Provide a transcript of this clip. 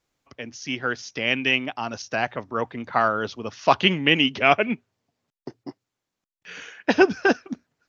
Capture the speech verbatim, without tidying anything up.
and see her standing on a stack of broken cars with a fucking minigun. And then